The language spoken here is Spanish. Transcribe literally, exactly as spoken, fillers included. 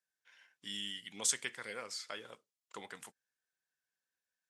Y no sé qué carreras haya como que enfocadas.